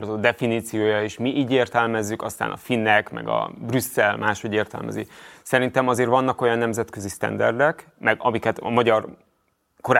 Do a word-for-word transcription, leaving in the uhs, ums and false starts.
az a definíciója, és mi így értelmezzük, aztán a finnek, meg a Brüsszel máshogy értelmezi. Szerintem azért vannak olyan nemzetközi sztenderdek, meg amiket a magyar